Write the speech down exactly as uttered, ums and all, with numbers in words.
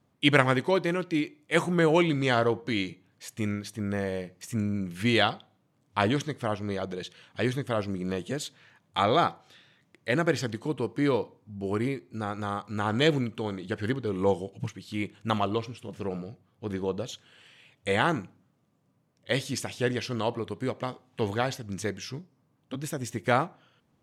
Η πραγματικότητα είναι ότι έχουμε όλοι μια ροπή στην, στην, ε, στην βία. Αλλιώς την εκφράζουμε οι άντρες, αλλιώς την εκφράζουμε οι γυναίκες. Αλλά ένα περιστατικό το οποίο μπορεί να, να, να ανέβουν οι τόνοι για οποιοδήποτε λόγο, όπως π.χ. να μαλώσουν στον δρόμο οδηγώντας, εάν έχεις στα χέρια σου ένα όπλο το οποίο απλά το βγάζεις από την τσέπη σου, τότε στατιστικά